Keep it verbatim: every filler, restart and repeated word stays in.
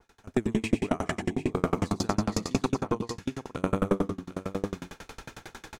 aktivnější urážku na sociálních sítích, to